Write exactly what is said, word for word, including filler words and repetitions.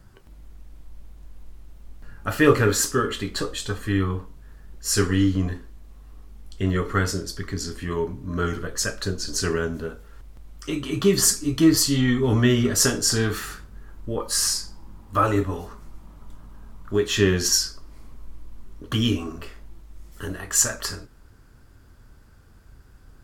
I feel kind of spiritually touched. I feel serene in your presence because of your mode of acceptance and surrender. It, it gives it gives you or me a sense of what's valuable, which is being and acceptance.